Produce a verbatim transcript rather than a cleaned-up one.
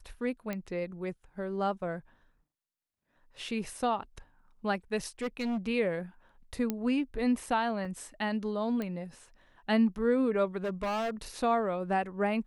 frequented with her lover. She sought, like the stricken deer, to weep in silence and loneliness, and brood over the barbed sorrow that rankled